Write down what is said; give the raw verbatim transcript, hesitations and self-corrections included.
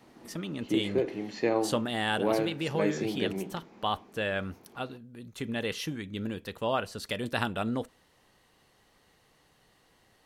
liksom ingenting som är alltså vi, vi har ju helt tappat eh, alltså, typ när det är tjugo minuter kvar så ska det ju inte hända något